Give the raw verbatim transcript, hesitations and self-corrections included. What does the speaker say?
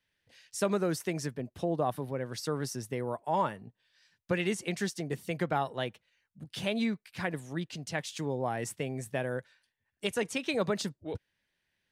some of those things have been pulled off of whatever services they were on. But it is interesting to think about, like, can you kind of recontextualize things that are, it's like taking a bunch of... Well,